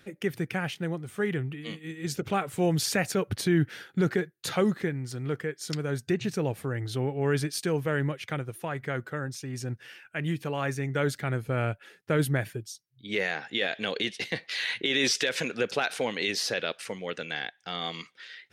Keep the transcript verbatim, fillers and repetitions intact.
give the cash and they want the freedom. Mm. Is the platform set up to look at tokens and look at some of those digital offerings, or or is it still very much kind of the FICO currencies and and utilizing those kind of uh, those methods? Yeah, yeah, no, it it is definitely, the platform is set up for more than that. Um,